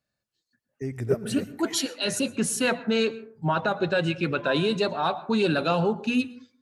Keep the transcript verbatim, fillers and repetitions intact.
एकदम मुझे सही। कुछ ऐसे किस्से अपने माता-पिता जी के बताइए जब आपको ये लगा हो कि